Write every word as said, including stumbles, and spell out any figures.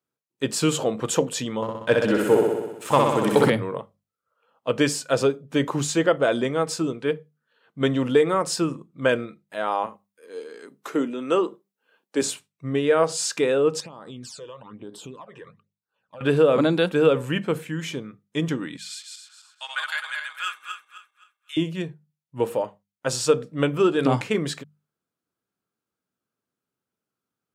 et tidsrum på to timer, at de vil få frem for de fem okay. minutter. Og det, altså, det kunne sikkert være længere tid end det, men jo længere tid man er øh, kølet ned, des mere skade tager ens celler, når man bliver tøet op igen. Og det hedder, det? det hedder reperfusion injuries. Og man, okay. man ved, ved, ved ikke hvorfor. Altså, så man ved, det er nogle Nå. kemiske